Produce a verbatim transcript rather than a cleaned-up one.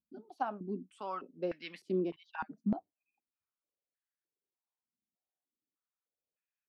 mı sen bu Sor dediğimiz Simge'nin şarkısını?